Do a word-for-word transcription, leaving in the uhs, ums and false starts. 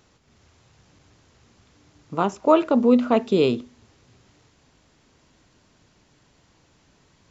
во сколько будет хоккей